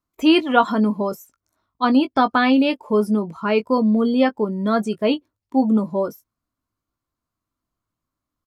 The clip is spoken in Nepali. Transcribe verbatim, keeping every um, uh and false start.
स्थिर रहनुहोस् अनि तपाईँले खोज्नु भएको मूल्यको नजिकै पुग्नुहोस्।